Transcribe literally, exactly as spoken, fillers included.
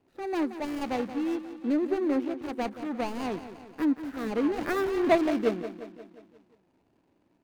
समाज जाबायदि नों जोंनो हेफाजाब होबाय आं थारैनो आन्दायलायदों